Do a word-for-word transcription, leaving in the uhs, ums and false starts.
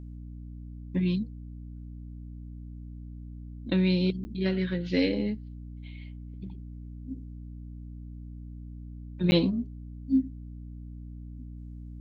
Oui, oui, il y a les réserves. Oui.